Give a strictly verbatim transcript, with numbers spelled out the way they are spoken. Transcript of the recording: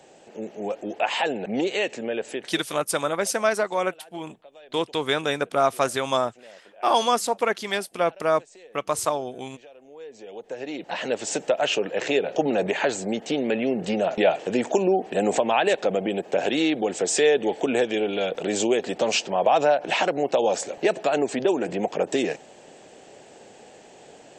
Aqui no final de semana vai ser mais agora, tipo, tô, tô vendo ainda para fazer uma... Ah, uma só por aqui mesmo, para para passar o... Um... والتهريب احنا في الستة اشهر الاخيره قمنا بحجز مئتين مليون دينار هذا كله لانه فما علاقه ما بين التهريب والفساد وكل هذه الريزوات اللي تنشط مع بعضها. الحرب متواصله. يبقى انه في دوله ديمقراطيه